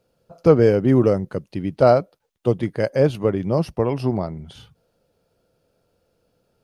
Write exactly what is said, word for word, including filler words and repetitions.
S'adapta bé a viure en captivitat, tot i que és verinós per als humans.